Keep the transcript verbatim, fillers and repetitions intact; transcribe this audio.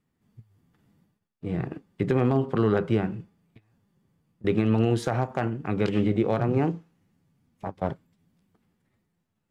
Ya, itu memang perlu latihan. Dengan mengusahakan agar menjadi orang yang sabar.